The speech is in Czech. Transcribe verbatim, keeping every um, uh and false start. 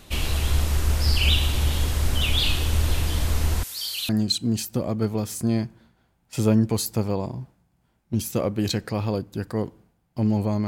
Místo, aby vlastně se za ní postavila, místo, aby jí řekla, hele, jako omlouváme